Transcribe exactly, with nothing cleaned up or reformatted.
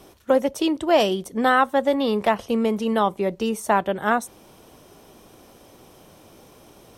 Roeddet ti'n dweud na fydden ni'n gallu mynd i nofio dydd Sadwrn a